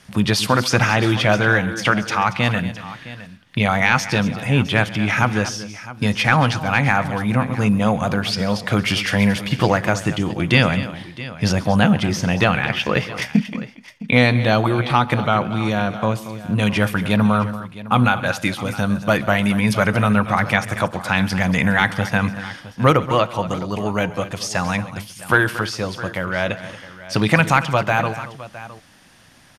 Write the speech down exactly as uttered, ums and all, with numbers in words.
we just sort of said hi to each other and started talking. And, you know, I asked him, hey, Jeff, do you have this, you know, challenge that I have where you don't really know other sales coaches, trainers, people like us that do what we do? And he's like, well, no, Jason, I don't actually. And uh, we were talking about, we uh, both know Jeffrey Gitomer. I'm not besties with him by, by any means, but I've been on their podcast a couple times and gotten to interact with him. Wrote a book called The Little Red Book of Selling, the very first sales book I read. So we kind of talked about that a lot.